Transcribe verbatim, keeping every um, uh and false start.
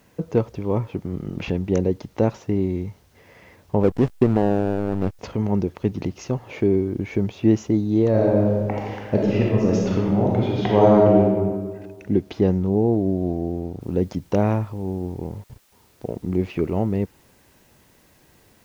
Auteur, tu vois. Je- J'aime bien la guitare, c'est, on va dire, c'est mon instrument de prédilection. Je, je me suis essayé à, à différents instruments, que ce soit le, le piano ou la guitare ou bon, le violon, mais